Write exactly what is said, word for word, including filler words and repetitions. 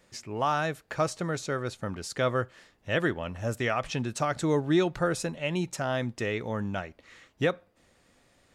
It's live customer service from Discover. Everyone has the option to talk to a real person anytime, day or night. Yep.